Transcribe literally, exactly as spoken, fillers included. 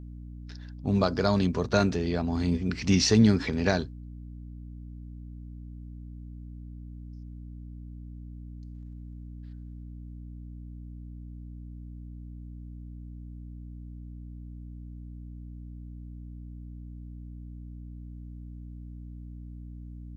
Un background importante, digamos, en diseño en general.